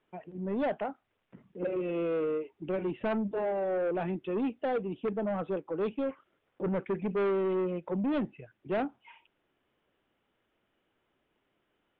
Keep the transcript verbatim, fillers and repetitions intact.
inmediata, eh, realizando las entrevistas y dirigiéndonos hacia el colegio con nuestro equipo de convivencia, ¿ya?